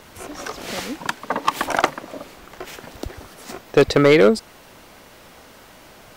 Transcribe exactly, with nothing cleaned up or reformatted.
This is pretty. The tomatoes?